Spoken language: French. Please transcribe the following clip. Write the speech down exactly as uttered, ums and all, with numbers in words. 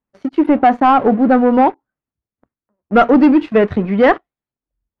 si tu fais pas ça, au bout d'un moment, bah, au début, tu vas être régulière.